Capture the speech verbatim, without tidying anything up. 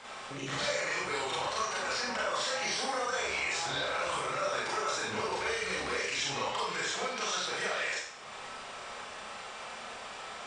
B M W Automotor te presenta los X uno Days, la gran jornada de pruebas del nuevo B M W X uno con descuentos especiales.